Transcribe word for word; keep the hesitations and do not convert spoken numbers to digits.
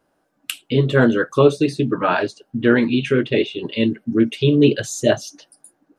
Interns are closely supervised during each rotation and routinely assessed.